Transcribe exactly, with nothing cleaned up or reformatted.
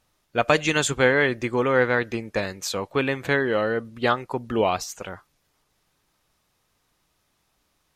La pagina superiore è di colore verde intenso, quella inferiore bianco-bluastra.